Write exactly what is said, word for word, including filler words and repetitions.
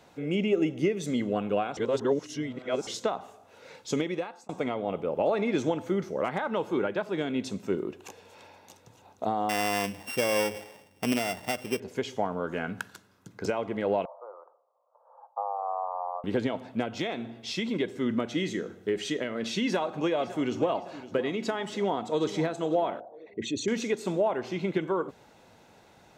Immediately gives me one glass. Stuff. So maybe that's something I want to build. All I need is one food for it. I have no food. I definitely gonna need some food. Um, so I'm gonna have to get the fish farmer again because that'll give me a lot of food. Uh, because you know now Jen, she can get food much easier if she and she's out completely out of food as well. But anytime she wants, although she has no water, if she, as soon as she gets some water, she can convert.